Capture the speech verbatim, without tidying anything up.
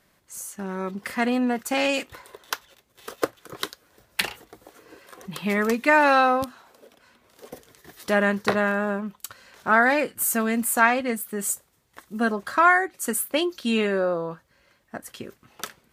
So I'm cutting the tape. And here we go. Da-dun-da-da. All right, so inside is this little card. It says thank you. That's cute.